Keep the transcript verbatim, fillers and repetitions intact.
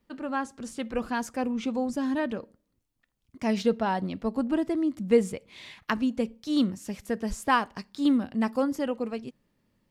to pro vás prostě procházka růžovou zahradou. Každopádně, pokud budete mít vizi a víte, kým se chcete stát a kým na konci roku dva tisíce